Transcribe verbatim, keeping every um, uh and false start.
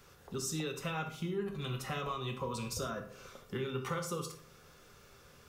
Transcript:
You'll see a tab here and then a tab on the opposing side. You're going to depress those